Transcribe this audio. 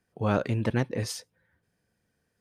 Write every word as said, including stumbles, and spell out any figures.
while internet is